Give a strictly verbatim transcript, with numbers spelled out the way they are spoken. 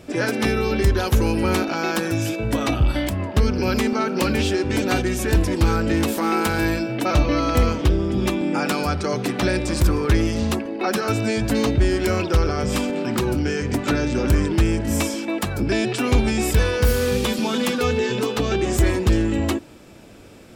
Tears be rolling down from my eyes. Good money, bad money, she be not the same thing man they find. Power. I know I talk it plenty story. I just need two billion dollars. We go make the pressure limits. The truth be said, if money no dey, nobody send it.